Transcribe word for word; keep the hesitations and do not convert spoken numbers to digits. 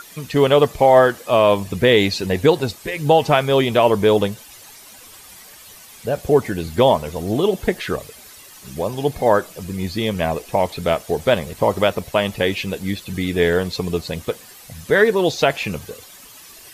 to another part of the base, and they built this big multi-million dollar building. That portrait is gone. There's a little picture of it. One little part of the museum now that talks about Fort Benning. They talk about the plantation that used to be there and some of those things, but a very little section of this.